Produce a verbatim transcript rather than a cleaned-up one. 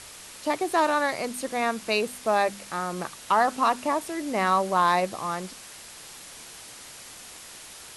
Check us out on our Instagram, Facebook. Um, our podcasts are now live on